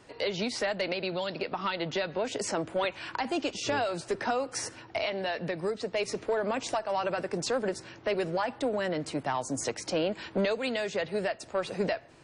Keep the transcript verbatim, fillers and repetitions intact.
As you said, they may be willing to get behind a Jeb Bush at some point. I think it shows the Kochs and the, the groups that they support are much like a lot of other conservatives. They would like to win in two thousand sixteen. Nobody knows yet who, that's pers who that